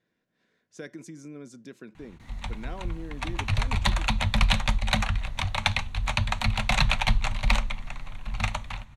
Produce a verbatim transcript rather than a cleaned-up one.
Second season is a different thing. But now I'm hearing David kind of